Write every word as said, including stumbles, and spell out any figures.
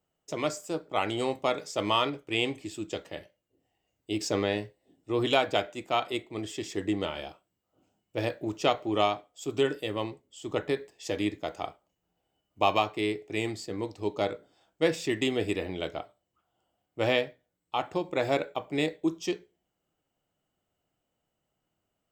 समस्त प्राणियों पर समान प्रेम की सूचक है। एक समय रोहिला जाति का एक मनुष्य शिरडी में आया। वह ऊंचा, पूरा, सुदृढ़ एवं सुगठित शरीर का था। बाबा के प्रेम से मुग्ध होकर वह शिरडी में ही रहने लगा। वह आठों प्रहर अपने उच्च